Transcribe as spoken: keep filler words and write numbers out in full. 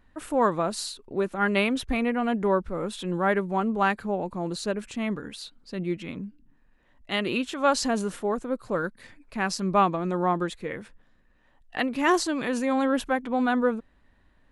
four of us, with our names painted on a doorpost in right of one black hole called a set of chambers, said Eugene. And each of us has the fourth of a clerk, Kasim Baba, in the robber's cave. And Kasim is the only respectable member of the...